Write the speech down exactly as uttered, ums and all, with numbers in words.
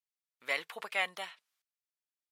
Valgpropaganda